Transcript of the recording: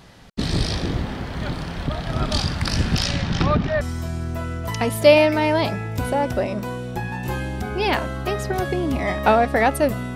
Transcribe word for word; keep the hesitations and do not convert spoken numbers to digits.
I stay in my lane. Exactly. Yeah, thanks for all being here. Oh, I forgot to